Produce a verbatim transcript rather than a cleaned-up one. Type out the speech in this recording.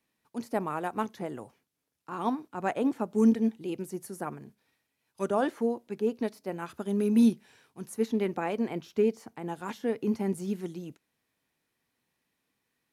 und der Maler Marcello. Arm, aber eng verbunden leben sie zusammen. Rodolfo begegnet der Nachbarin Mimi und zwischen den beiden entsteht eine rasche, intensive Liebe.